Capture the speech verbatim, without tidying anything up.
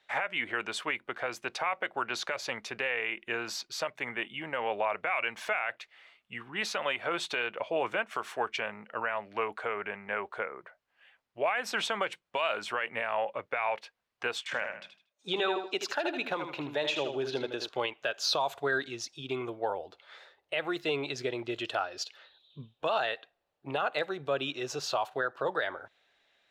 have you here this week because the topic we're discussing today is something that you know a lot about. In fact, you recently hosted a whole event for Fortune around low code and no code. Why is there so much buzz right now about this trend? You know, it's kind of become conventional wisdom at this point that software is eating the world. Everything is getting digitized. But not everybody is a software programmer.